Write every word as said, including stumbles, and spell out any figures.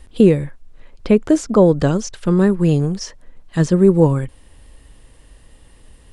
Here, take this gold dust from my wings as a reward.